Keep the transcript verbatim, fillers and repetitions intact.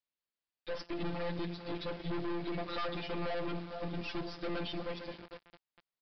Das beinhaltet die Etablierung demokratischer Normen und den Schutz der Menschenrechte.